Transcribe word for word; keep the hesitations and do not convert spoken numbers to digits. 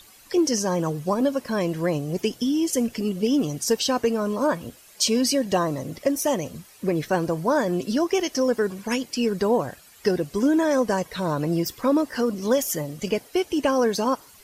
You can design a one-of-a-kind ring with the ease and convenience of shopping online. Choose your diamond and setting. When you find the one, you'll get it delivered right to your door. Go to Blue Nile dot com and use promo code LISTEN to get fifty dollars off.